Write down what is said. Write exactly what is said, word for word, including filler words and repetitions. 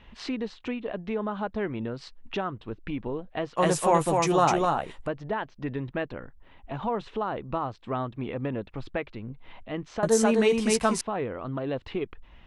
See the street at the Omaha terminus jammed with people as on as the fourth of July. July. But that didn't matter. A horsefly buzzed round me a minute prospecting, and suddenly, suddenly made his campfire on my left hip.